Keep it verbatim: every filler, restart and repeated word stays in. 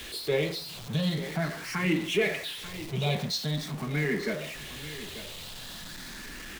States, they have hijacked the United States of America.